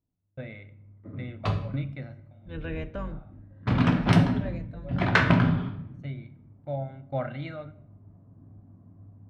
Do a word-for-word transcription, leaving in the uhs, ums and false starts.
de, de Bad Bunny, que es así como... El reggaetón. El reggaetón. Sí, con corridos.